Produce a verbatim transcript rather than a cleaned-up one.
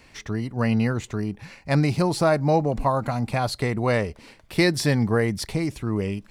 Street, Rainier Street, and the Hillside Mobile Park on Cascade Way. Kids in grades K through eight